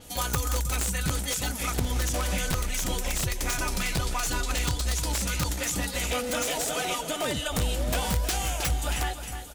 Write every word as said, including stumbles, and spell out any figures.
Malo lo que se lo diga el flaco de sueño, los ritmos dice caramelo, palabreo, desnudo lo que se levanta del suelo. Esto no es lo mismo.